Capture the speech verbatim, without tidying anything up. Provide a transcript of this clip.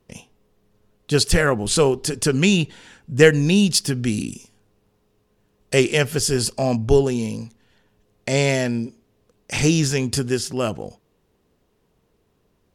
Just terrible. So to, to me, there needs to be a emphasis on bullying and hazing to this level.